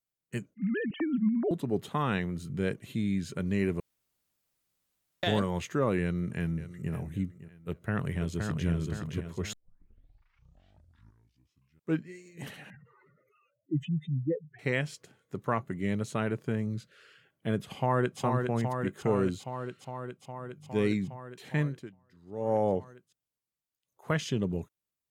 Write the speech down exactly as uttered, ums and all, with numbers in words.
it mentions multiple times that he's a native born in Australia, and, and you know, he apparently has this agenda to push. But if you can get past the propaganda side of things, and it's hard at some points because they tend to draw questionable